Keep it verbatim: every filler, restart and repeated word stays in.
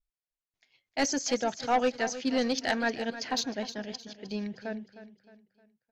Es ist jedoch traurig, dass viele nicht einmal ihre Taschenrechner richtig bedienen können.